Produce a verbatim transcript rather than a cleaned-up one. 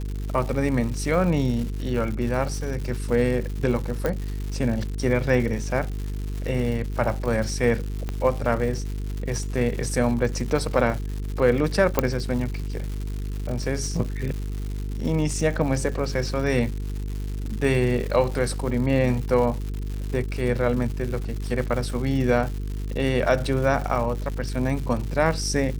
a otra dimensión y, y olvidarse de que fue, de lo que fue, sino él quiere regresar eh, para poder ser otra vez este, este hombre exitoso, para poder luchar por ese sueño que quiere. Entonces okay. inicia como este proceso de, de autodescubrimiento, de que realmente es lo que quiere para su vida. Eh, ayuda a otra persona a encontrarse